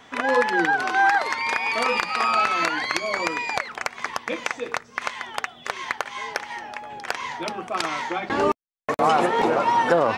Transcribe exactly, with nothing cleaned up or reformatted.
forty, thirty-five yards, pick six. Number five, back. Go.